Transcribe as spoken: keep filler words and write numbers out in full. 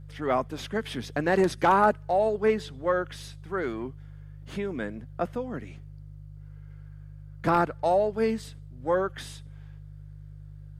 throughout the Scriptures, and that is God always works through human authority. God always works